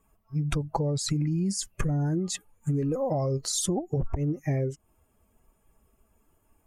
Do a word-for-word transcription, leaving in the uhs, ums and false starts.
The Gosselies branch will also open as